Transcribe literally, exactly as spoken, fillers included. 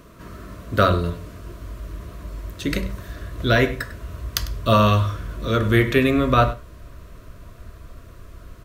डालना, ठीक है। लाइक like, अगर वेट ट्रेनिंग में बात